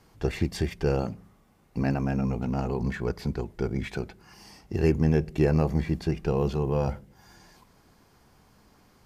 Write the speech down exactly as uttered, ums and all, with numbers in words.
der Schiedsrichter meiner Meinung nach einen rabenschwarzen Tag erwischt hat. Ich rede mich nicht gern auf den Schiedsrichter aus, aber